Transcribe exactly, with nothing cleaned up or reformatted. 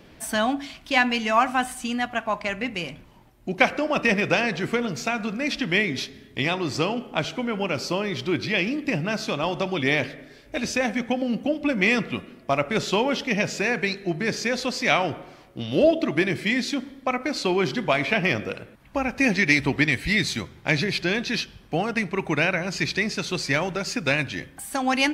que é a melhor vacina para qualquer bebê. O cartão maternidade foi lançado neste mês, em alusão às comemorações do Dia Internacional da Mulher. Ele serve como um complemento para pessoas que recebem o B C Social, um outro benefício para pessoas de baixa renda. Para ter direito ao benefício, as gestantes podem procurar a assistência social da cidade. São orientações